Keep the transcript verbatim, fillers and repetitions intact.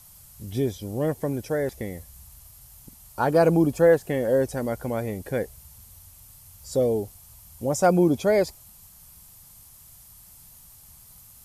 just run from the trash can. I gotta move the trash can every time I come out here and cut. So once I move the trash